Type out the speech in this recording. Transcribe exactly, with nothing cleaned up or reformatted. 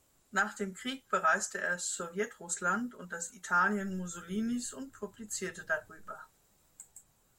Nach dem Krieg bereiste er Sowjetrussland und das Italien Mussolinis und publizierte darüber.